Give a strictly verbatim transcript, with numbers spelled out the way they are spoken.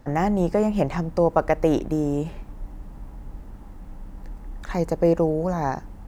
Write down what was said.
หน้านี้ก็ยังเห็นทำตัวปกติดีใครจะไปรู้ล่ะ